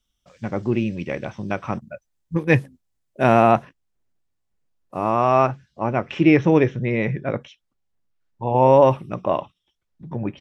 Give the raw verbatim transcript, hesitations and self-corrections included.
なんかグリーンみたいな、そんな感じだ。ね。ああ、ああ、あ、なんか綺麗そうですね。なんかき、ああ、なんか、僕も行き